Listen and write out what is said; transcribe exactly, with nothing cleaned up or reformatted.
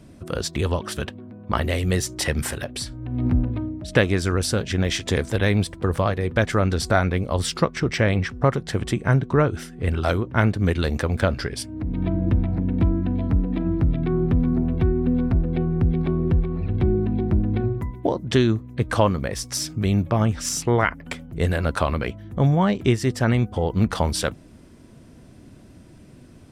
University of Oxford. My name is Tim Phillips. STEG is a research initiative that aims to provide a better understanding of structural change, productivity and growth in low and middle-income countries. What do economists mean by slack in an economy, and why is it an important concept?